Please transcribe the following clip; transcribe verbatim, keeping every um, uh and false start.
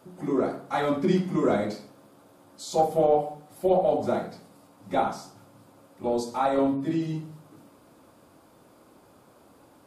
chloride, iron three chloride, sulfur four oxide gas plus iron three